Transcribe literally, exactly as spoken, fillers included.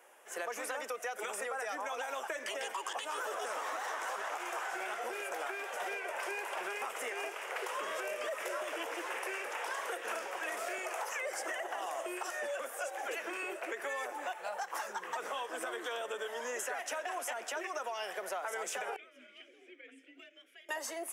C'est la Moi, je vous invite au théâtre. Non, c'est pas la pub, on est à l'antenne. On va partir. Mais comment? Ah non, en plus avec le rire de Dominique. C'est un cadeau, c'est un cadeau d'avoir un rire comme ça. Ah, mais Imagine